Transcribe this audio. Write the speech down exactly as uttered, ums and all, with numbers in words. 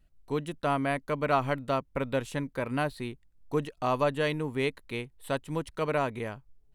ਕੁਝ ਤਾਂ ਮੈਂ ਘਬਰਾਹਟ ਦਾ ਪ੍ਰਦਰਸ਼ਨ ਕਰਨਾ ਸੀ, ਕੁਝ ਆਵਾਜਾਈ ਨੂੰ ਵੇਖ ਕੇ ਸੱਚਮੁੱਚ ਘਬਰਾ ਗਿਆ.